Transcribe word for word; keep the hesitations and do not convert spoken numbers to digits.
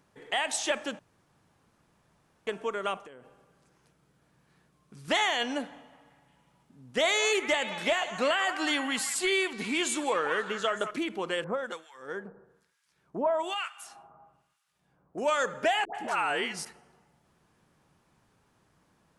Acts chapter, you can put it up there. Then they that get gladly received his word, these are the people that heard the word, were what? Were baptized